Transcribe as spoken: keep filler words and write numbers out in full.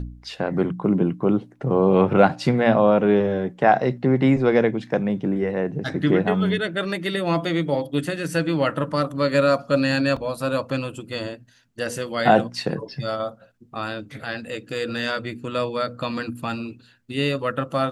अच्छा, बिल्कुल बिल्कुल। तो रांची में और अ, क्या एक्टिविटीज वगैरह कुछ करने के लिए है, जैसे कि एक्टिविटी हम। वगैरह करने के लिए वहाँ पे भी बहुत कुछ है, जैसे अभी वाटर पार्क वगैरह आपका नया नया बहुत सारे ओपन हो चुके हैं। जैसे वाइल्ड अच्छा हो अच्छा। गया, एंड एक नया भी खुला हुआ है कम एंड फन। ये वाटर पार्क